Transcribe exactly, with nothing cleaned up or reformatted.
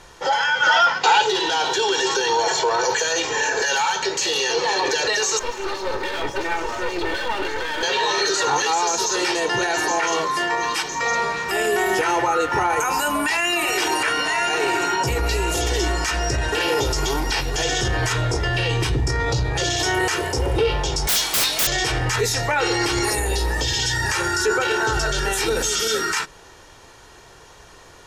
I did not do anything up front, okay? And I contend that this is this is a racist stream that platform. John Wiley Price. I'm the man. Hey, in the street. Hey, hey, hey. It's your brother. It's your brother now, man. Look.